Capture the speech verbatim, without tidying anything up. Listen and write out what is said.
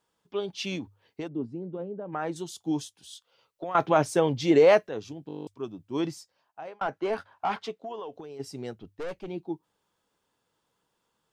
plantio, reduzindo ainda mais os custos. Com atuação direta junto aos produtores, a Emater articula o conhecimento técnico